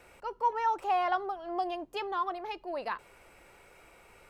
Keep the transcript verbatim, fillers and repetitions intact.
ก็กูไม่โอเคแล้วมึงมึงยังจิ้มน้องคนนี้ไม่ให้กูอีกอะ